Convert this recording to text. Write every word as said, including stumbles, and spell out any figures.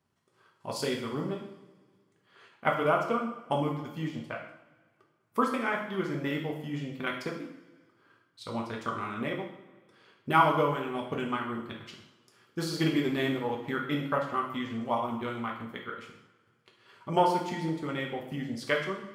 I'll save the room name. After that's done, I'll move to the Fusion tab. First thing I have to do is enable Fusion connectivity. So once I turn on enable, now I'll go in and I'll put in my room connection. This is going to be the name that will appear in Crestron Fusion while I'm doing my configuration. I'm also choosing to enable Fusion scheduling.